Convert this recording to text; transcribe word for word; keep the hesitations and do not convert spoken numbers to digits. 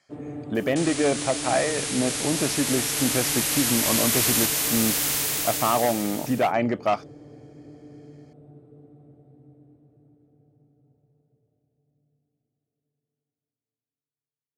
Lebendige Partei mit unterschiedlichsten Perspektiven und unterschiedlichsten Erfahrungen, die da eingebracht.